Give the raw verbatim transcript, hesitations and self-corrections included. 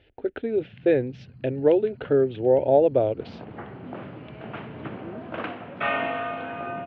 Quickly the fins and rolling curves were all about us.